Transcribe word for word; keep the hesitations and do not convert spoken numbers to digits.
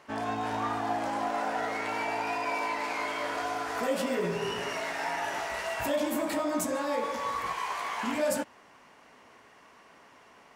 Thank you. Thank you for coming tonight. You guys are